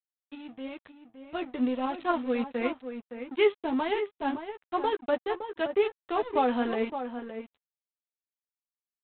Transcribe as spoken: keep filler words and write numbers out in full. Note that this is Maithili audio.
बड्ड निराशा होइत अछि जे समयक संग हमर बचत कतेक कम बढ़ल अछि।